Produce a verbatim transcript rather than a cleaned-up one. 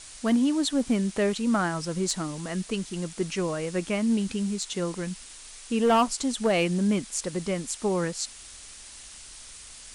When he was within thirty miles of his home, and thinking of the joy of again meeting his children, he lost his way in the midst of a dense forest.